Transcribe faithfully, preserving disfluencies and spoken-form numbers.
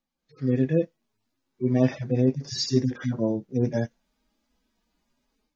Admitted it, we may have been able to see the trouble later.